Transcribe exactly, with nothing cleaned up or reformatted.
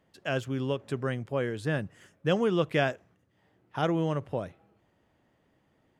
as we look to bring players in. Then we look at how do we want to play?